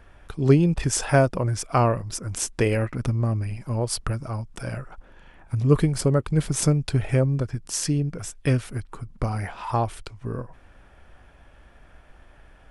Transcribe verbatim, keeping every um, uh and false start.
leaned his head on his arms and stared at the mummy all spread out there, and looking so magnificent to him that it seemed as if it could buy half the world.